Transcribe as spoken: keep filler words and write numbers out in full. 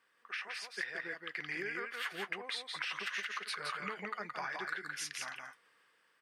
Geschoss beherbergt Gemälde, Fotos und Schriftstücke zur Erinnerung an beide Künstler.